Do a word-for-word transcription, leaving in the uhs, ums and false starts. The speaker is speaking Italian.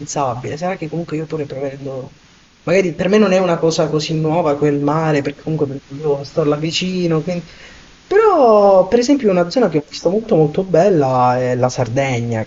pensabile, sarà che comunque io pure prevendo, magari per me non è una cosa così nuova quel mare, perché comunque io sto là vicino, quindi... però per esempio una zona che ho visto molto molto bella è la Sardegna,